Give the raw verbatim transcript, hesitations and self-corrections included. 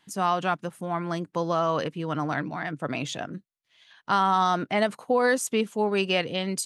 So I'll drop the form link below if you want to learn more information. Um, and of course, before we get into